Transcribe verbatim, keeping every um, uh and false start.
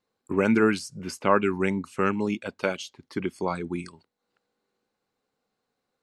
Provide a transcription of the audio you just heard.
Renders the starter ring firmly attached to the flywheel.